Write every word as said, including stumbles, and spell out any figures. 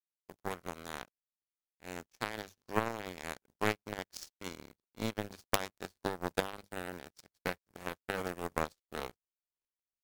report on that. And China's growing at breakneck speed. Even despite this global downturn, it's expected to have fairly robust growth.